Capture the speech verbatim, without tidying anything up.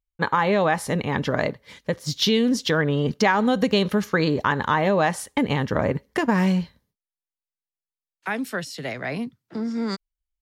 on iOS and Android. That's June's Journey. Download the game for free on iOS and Android. Goodbye. I'm first today, right? Mm-hmm.